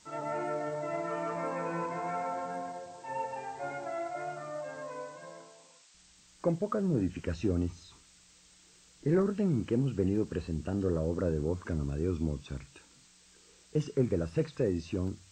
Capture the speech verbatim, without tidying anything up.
Con pocas modificaciones, el orden en que hemos venido presentando la obra de Wolfgang Amadeus Mozart es el de la sexta edición